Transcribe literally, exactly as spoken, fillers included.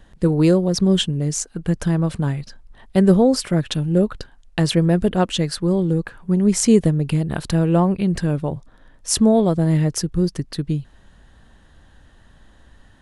The wheel was motionless at that time of night, and the whole structure looked as remembered objects will look when we see them again after a long interval, smaller than I had supposed it to be.